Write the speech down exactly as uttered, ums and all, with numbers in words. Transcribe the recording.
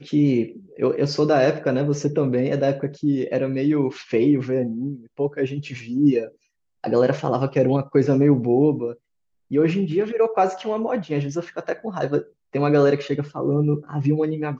que eu, eu sou da época, né? Você também é da época que era meio feio ver anime, pouca gente via, a galera falava que era uma coisa meio boba. E hoje em dia virou quase que uma modinha. Às vezes eu fico até com raiva. Tem uma galera que chega falando, ah, vi um anime